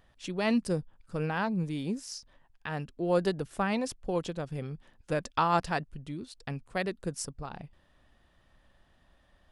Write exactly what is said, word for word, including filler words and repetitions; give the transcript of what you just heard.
She went to Colnaghi's and ordered the finest portrait of him that art had produced and credit could supply.